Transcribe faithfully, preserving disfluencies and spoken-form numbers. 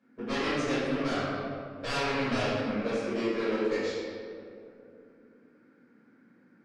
The victims had come out, following them out to investigate their location.